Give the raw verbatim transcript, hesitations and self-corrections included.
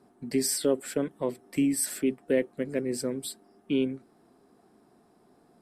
Disruption of these feedback mechanisms in